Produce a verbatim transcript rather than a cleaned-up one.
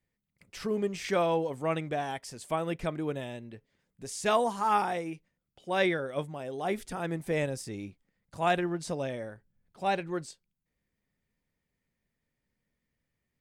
Truman Show of running backs has finally come to an end. The sell-high player of my lifetime in fantasy, Clyde Edwards-Helaire. Clyde Edwards...